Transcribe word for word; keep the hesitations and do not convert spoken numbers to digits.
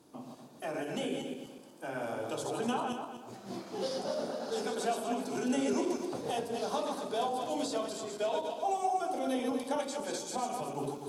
En René, uh, dat is ook een naam. Dus ik heb mezelf genoemd René Roep. En toen had ik gebeld om mezelf te zien bellen. Hallo, met René Roep, kan ik zo best zwaar van het boek.